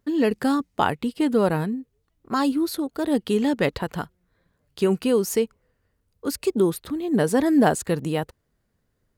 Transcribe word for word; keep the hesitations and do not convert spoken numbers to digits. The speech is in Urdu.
لڑکا پارٹی کے دوران مایوس ہو کر اکیلا بیٹھا تھا کیونکہ اسے اس کے دوستوں نے نظر انداز کر دیا تھا۔